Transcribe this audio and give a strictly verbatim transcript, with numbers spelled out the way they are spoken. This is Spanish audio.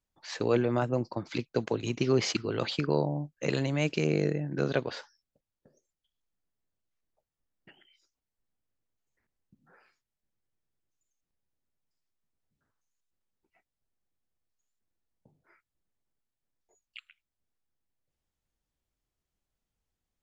Se vuelve más de un conflicto político y psicológico el anime que de, de otra cosa.